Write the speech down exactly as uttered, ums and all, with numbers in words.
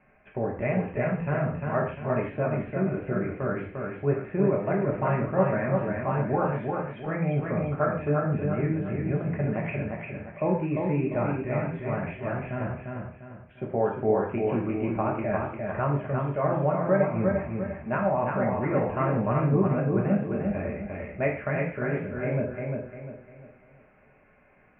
for Dance Downtown, March twenty-seventh through the thirty-first, with two electrifying programs and five works, springing from cartoons, news, and human connection. O D C dot dance slash downtown. Support for Tiki Wiki Podcast comes from Star One Credit Union, now offering real-time money movement with Instant Pay. Make transfers and payments